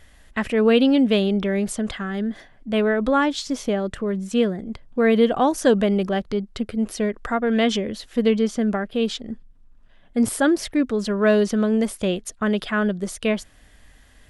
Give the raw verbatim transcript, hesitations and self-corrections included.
After waiting in vain during some time, they were obliged to sail towards Zealand, where it had also been neglected to concert proper measures for their disembarkation, and some scruples arose among the states on account of the scarcity.